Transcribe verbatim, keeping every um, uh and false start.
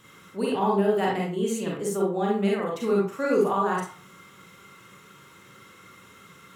We all know that magnesium is the one mineral to improve all aspects.